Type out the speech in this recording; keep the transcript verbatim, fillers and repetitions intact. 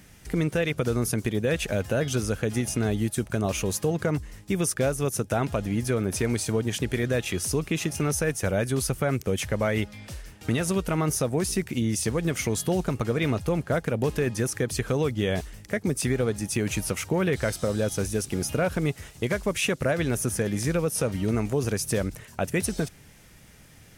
комментарии под анонсом передач, а также заходить на YouTube-канал «Шоу с толком» и высказываться там под видео на тему сегодняшней передачи. Ссылки ищите на сайте радиус эф эм точка бай. Меня зовут Роман Савосик, и сегодня в «Шоу с толком» поговорим о том, как работает детская психология, как мотивировать детей учиться в школе, как справляться с детскими страхами и как вообще правильно социализироваться в юном возрасте. Ответить на